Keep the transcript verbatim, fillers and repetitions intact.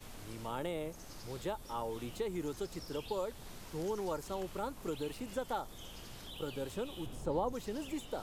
निमाणें म्हज्या आवडीच्या हिरोचो चित्रपट दोन वर्सां उपरांत प्रदर्शीत जाता. प्रदर्शन उत्सवाभशेनच दिसता.